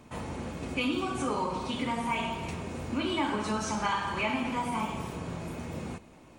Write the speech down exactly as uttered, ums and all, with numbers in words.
手荷物をお引きください。無理なご乗車はおやめください。